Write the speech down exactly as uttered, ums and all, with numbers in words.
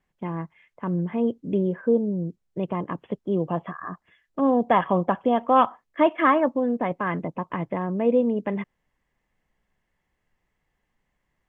จะทำให้ดีขึ้นในการอัพสกิลภาษาเออแต่ของตักเนี่ยก็คล้ายๆกับคุณสายป่านแต่ตักอาจจะไม่ได้มีปัญหา